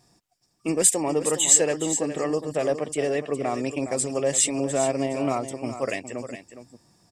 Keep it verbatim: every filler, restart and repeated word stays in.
In questo modo però ci sarebbe un controllo totale a partire dai programmi che in caso volessimo usarne un altro concorrente non